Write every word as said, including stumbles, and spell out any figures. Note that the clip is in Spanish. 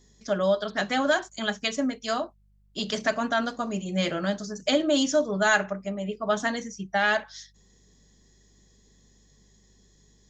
esto, lo otro, o sea, deudas en las que él se metió y que está contando con mi dinero, ¿no? Entonces, él me hizo dudar porque me dijo, vas a necesitar